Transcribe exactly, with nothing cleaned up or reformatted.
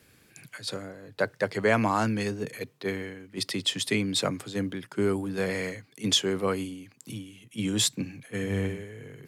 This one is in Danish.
Altså, der, der kan være meget med, at øh, hvis det er et system, som for eksempel kører ud af en server i, i, i Østen, øh,